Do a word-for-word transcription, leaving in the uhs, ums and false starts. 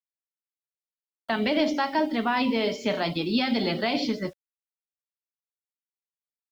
També destaca el treball de serralleria de les reixes de ferro.